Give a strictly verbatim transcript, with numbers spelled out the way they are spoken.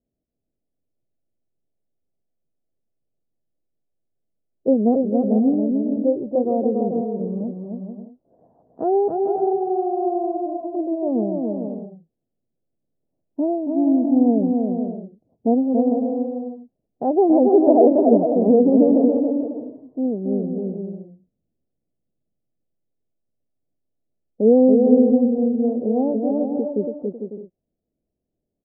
え、な、な、何で疑われるんですか？ああ、なるほど。はいはいはい。なるほど。あ、でもちょっと怪しいですね。うんうんうん。えー、全然全然。エアバッグって